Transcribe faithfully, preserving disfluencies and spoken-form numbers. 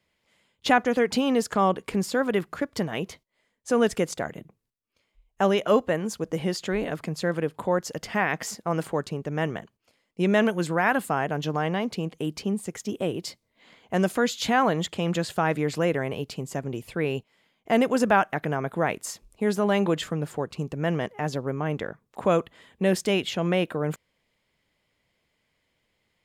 Chapter thirteen is called Conservative Kryptonite, so let's get started. Ellie opens with the history of conservative courts' attacks on the fourteenth Amendment. The amendment was ratified on July nineteenth, eighteen sixty-eight, and the first challenge came just five years later in eighteen seventy-three, and it was about economic rights. Here's the language from the fourteenth Amendment as a reminder. Quote, "No state shall make or enforce